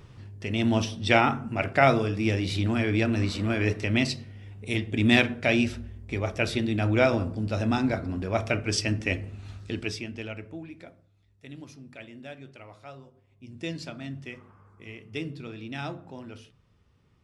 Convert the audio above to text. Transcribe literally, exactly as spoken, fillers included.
Tenemos ya marcado el día diecinueve, viernes diecinueve de este mes, el primer C A I F que va a estar siendo inaugurado en Puntas de Mangas, donde va a estar presente el presidente de la República. Tenemos un calendario trabajado intensamente eh, dentro del I N A U con los